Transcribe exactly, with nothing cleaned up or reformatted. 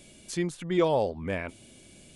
Seems to be all, man.